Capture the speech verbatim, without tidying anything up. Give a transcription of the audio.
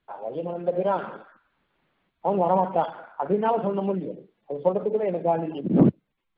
வயமனந்தபிரான் அவன் வரமாட்டான் அப்படின்னாலும் சொல்ல முடியும். அது சொல்றதுக்கு கூட எனக்கு ஆள் இல்லை.